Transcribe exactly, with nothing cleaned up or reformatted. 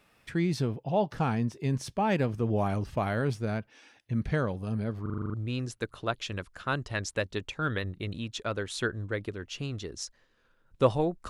trees of all kinds in spite of the wildfires that imperil them every means the collection of contents that determine in each other certain regular changes. The whole